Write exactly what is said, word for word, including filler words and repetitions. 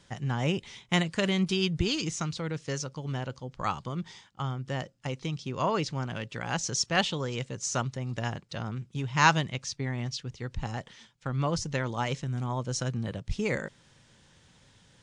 at night, and it could indeed be some sort of physical medical problem um, that I think you always want to address, especially if it's something that um, you haven't experienced with your pet for most of their life and then all of a sudden it appears.